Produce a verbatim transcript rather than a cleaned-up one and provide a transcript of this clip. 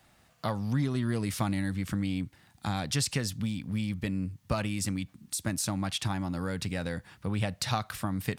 a really, really fun interview for me, uh, just because we, we've been buddies and we spent so much time on the road together. But we had Tuck from Fit